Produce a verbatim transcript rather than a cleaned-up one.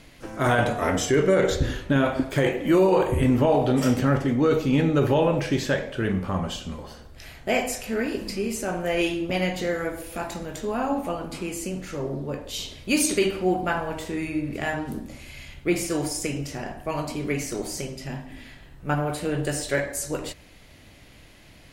And I'm Stuart Burks. Now, Kate, you're involved and, and currently working in the voluntary sector in Palmerston North. That's correct, yes. I'm the manager of Whatonga Tuao Volunteer Central, which used to be called Manawatu um, Resource Centre, Volunteer Resource Centre, Manawatu and Districts, which